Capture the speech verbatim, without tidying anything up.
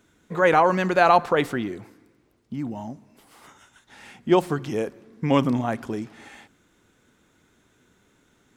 Great, I'll remember that. I'll pray for you. You won't. You'll forget, more than likely.